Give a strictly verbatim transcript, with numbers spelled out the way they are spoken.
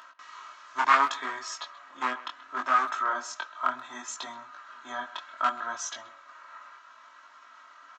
Without haste, yet without rest, unhasting, yet unresting.